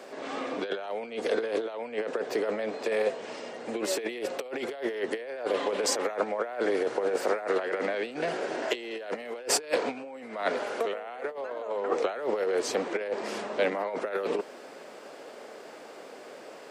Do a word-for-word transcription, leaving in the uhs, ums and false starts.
de la única, es la única prácticamente dulcería histórica que queda después de cerrar Morales y después de cerrar la Granadina, y a mí me parece muy mal. Claro, claro, pues siempre venimos a comprar otro.